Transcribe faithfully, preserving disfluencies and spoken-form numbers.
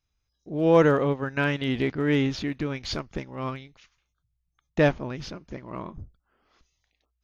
water over ninety degrees, you're doing something wrong. Definitely something wrong.